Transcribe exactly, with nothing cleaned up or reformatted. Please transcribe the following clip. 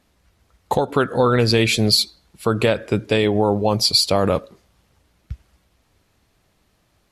Corporate organizations forget that they were once a startup.